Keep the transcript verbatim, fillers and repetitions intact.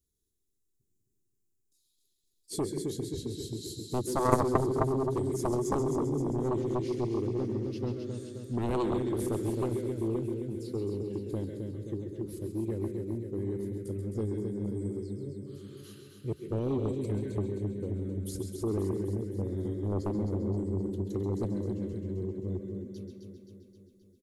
Sì, sì, sì, sì, sì, sì, sì. Pensavo pensavo magari più fatica pure, penso più tempo, anche più fatica perché comunque devi affrontare una serie di tematiche da solo. E poi perché anche comunque è un settore che comunque non lo sa mai, come tutte le cose nuove, cioè,